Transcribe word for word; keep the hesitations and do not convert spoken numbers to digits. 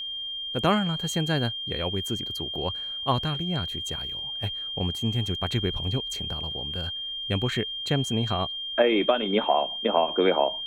那当然了，他现在呢也要为自己的祖国澳大利亚去加油。哎，我们今天就把这位朋友请到了我们的演播室。 James 你好。哎，巴里你好，你好，各位好。